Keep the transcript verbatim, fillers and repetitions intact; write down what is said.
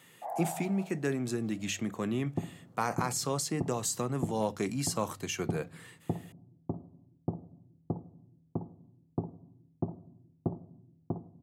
این فیلمی که داریم زندگیش میکنیم بر اساس داستان واقعی ساخته شده.